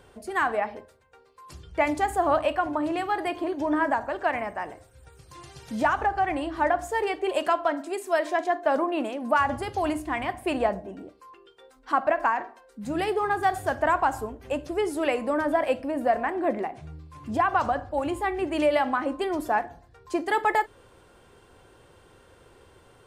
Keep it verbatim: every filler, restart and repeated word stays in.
ची नावे आहेत। त्यांच्यासह एका महिलेवर देखील गुन्हा दाखल करण्यात आलाय। या प्रकरणी हडपसर येथील एका पंचवीस वर्षाच्या तरुणीने वारजे पोलीस ठाण्यात फिर्याद दिली आहे। हा प्रकार जुलै दोन हजार सतरा पासून एकवीस जुलै दोन हजार एकवीस दरम्यान घडलाय। याबाबत पोलिसांनी दिलेल्या माहितीनुसार चित्रपटात